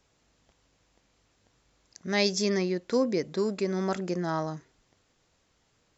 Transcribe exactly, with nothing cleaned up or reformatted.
найди на ютубе дугин у маргинала